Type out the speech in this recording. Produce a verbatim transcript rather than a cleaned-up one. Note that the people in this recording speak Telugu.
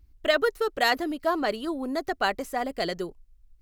ప్రభుత్వ ప్రాథమిక మరియు ఉన్నత పాఠశాల కలదు.